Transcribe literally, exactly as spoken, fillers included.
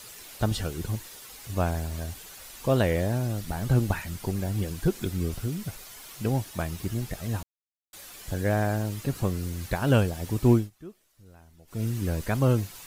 tâm sự thôi. Và có lẽ bản thân bạn cũng đã nhận thức được nhiều thứ rồi, đúng không? Bạn chỉ muốn trải lòng. Thành ra cái phần trả lời lại của tôi trước là một cái lời cảm ơn